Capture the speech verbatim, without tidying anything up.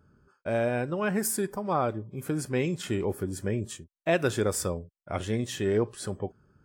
é, não é restrita ao Mario. Infelizmente, ou felizmente, é da geração. A gente, eu, por ser um pouco